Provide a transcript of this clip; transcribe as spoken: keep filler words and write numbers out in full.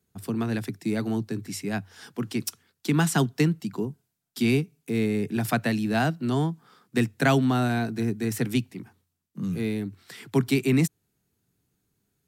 a formas de la afectividad como autenticidad. Porque qué más auténtico que eh, la fatalidad, ¿no?, del trauma de, de ser víctima. Mm. Eh, porque en ese